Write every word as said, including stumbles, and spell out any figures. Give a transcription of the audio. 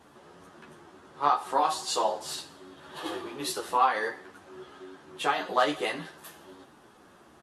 Hot frost salts. Weakness to fire. Giant lichen.